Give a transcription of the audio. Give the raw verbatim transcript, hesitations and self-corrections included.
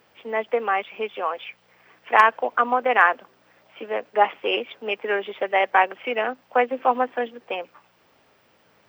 se nas demais regiões. Fraco a moderado. Silvia Garcês, meteorologista da EPAGRE-CIRAM, com as informações do tempo.